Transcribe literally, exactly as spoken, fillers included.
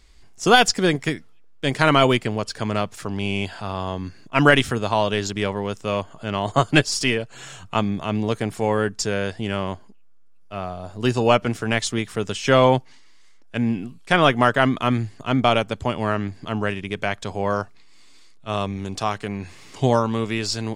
So that's been, been kind of my week and what's coming up for me. Um, I'm ready for the holidays to be over with, though, in all honesty. I'm I'm looking forward to, you know, uh, Lethal Weapon for next week for the show. And kind of like Mark, I'm I'm I'm about at the point where I'm I'm ready to get back to horror um, and talking horror movies and